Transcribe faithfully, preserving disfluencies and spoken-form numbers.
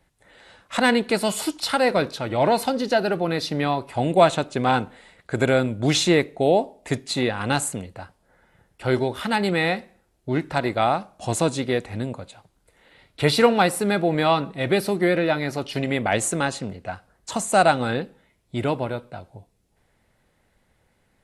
하나님께서 수차례 걸쳐 여러 선지자들을 보내시며 경고하셨지만 그들은 무시했고 듣지 않았습니다. 결국 하나님의 울타리가 벗어지게 되는 거죠. 계시록 말씀에 보면 에베소 교회를 향해서 주님이 말씀하십니다. 첫사랑을 잃어버렸다고.